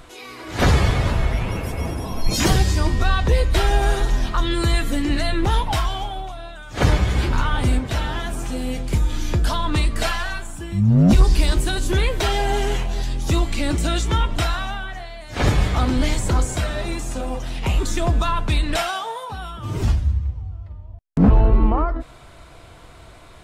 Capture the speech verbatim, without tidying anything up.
I'm living in my own world. I am plastic, call me classic. You can't touch me there, you can't touch my body unless I say so. Ain't your Bobby, no.